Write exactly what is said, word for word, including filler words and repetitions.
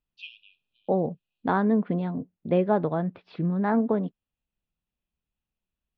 어, 나는 그냥 내가 너한테 질문한 거니까.